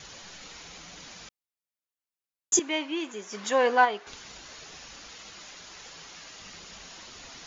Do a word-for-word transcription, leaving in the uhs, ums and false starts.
Тебя видеть, Джой лайк.